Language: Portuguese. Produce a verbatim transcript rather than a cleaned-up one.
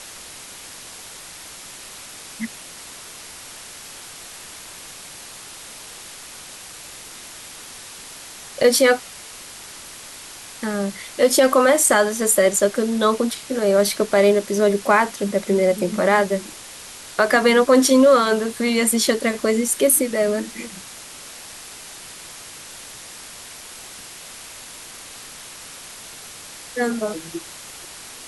Eu tinha, ah, eu tinha começado essa série, só que eu não continuei. Eu acho que eu parei no episódio quatro da primeira temporada. Eu acabei não continuando, fui assistir outra coisa e esqueci dela. Tá bom.